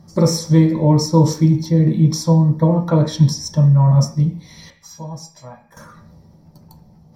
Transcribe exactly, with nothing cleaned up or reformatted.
Expressway also featured its own toll collection system known as the FasTrak.